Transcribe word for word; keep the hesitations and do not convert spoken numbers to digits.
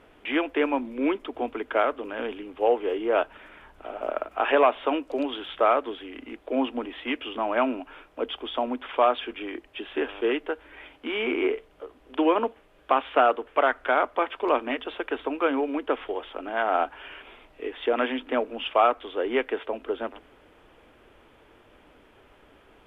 Dia é um tema muito complicado, né? Ele envolve aí a, a, a relação com os estados e, e com os municípios, não é um, uma discussão muito fácil de, de ser feita. E do ano passado para cá, particularmente, essa questão ganhou muita força, né? A, esse ano a gente tem alguns fatos aí, a questão, por exemplo,